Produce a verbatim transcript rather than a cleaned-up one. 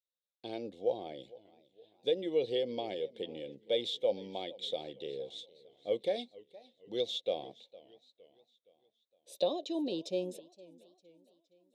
And why. Then you will hear my opinion based on Mike's ideas. Okay? We'll start. Start your meetings